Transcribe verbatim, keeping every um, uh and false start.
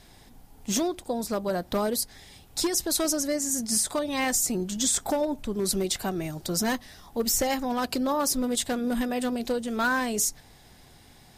junto com os laboratórios, que as pessoas às vezes desconhecem, de desconto nos medicamentos, né? Observam lá que, nossa, meu medicamento, meu remédio aumentou demais.